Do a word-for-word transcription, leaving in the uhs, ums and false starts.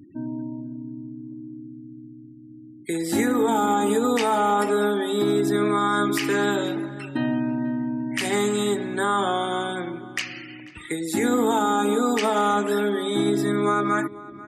'Cause you are, you are the reason why I'm still hanging on. 'Cause you are, you are the reason why my